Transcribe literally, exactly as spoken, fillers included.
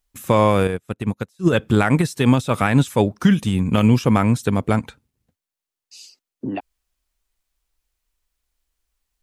for, øh, for demokratiet, at blanke stemmer så regnes for ugyldige, når nu så mange stemmer blankt?